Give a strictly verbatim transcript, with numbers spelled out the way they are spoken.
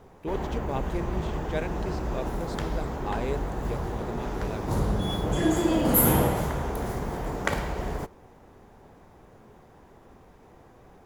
توتہِ چھِ باقِین نِش چرن کِس ٲخرس منٛز اکھ آیت یتھ مقدمہ علاقس منٛز